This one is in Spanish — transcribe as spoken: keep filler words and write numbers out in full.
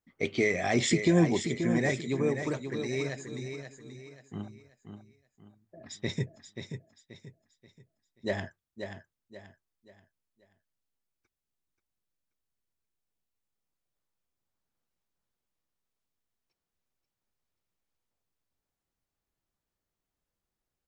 Es que ahí sí que me gusta, es que primera vez que yo veo puras peleas, peleas, peleas. Mm, mm, mm. Sí, sí, sí, sí. Ya, ya, ya, ya, ya.